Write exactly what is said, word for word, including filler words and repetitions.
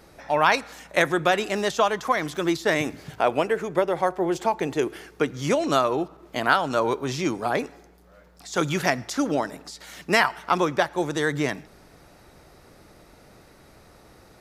All right? Everybody in this auditorium is going to be saying, I wonder who Brother Harper was talking to. But you'll know, and I'll know it was you, right? So you've had two warnings. Now, I'm going to be back over there again.